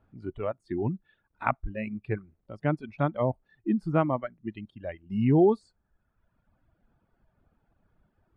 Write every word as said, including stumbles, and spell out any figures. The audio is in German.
Situation ablenken. Das Ganze entstand auch in Zusammenarbeit mit den Kilai Leos.